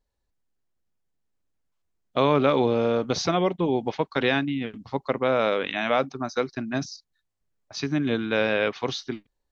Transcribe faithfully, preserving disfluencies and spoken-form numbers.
اه لا و... بس انا برضو بفكر يعني بفكر بقى يعني بعد ما سألت الناس حسيت ان ال- فرصة